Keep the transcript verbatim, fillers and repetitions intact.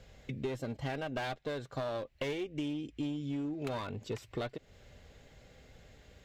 This antenna adapter is called A D E U one. Just plug it.